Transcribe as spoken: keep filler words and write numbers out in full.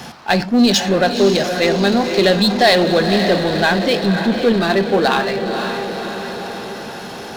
Alcuni esploratori affermano che la vita è ugualmente abbondante in tutto il mare polare.